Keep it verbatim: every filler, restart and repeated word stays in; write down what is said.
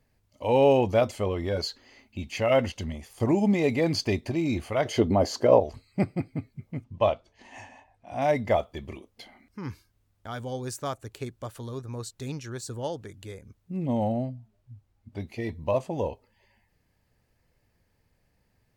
Oh, that fellow, yes. He charged me, threw me against a tree, fractured my skull. But I got the brute. Hmm. I've always thought the Cape buffalo the most dangerous of all big game. No, the Cape buffalo.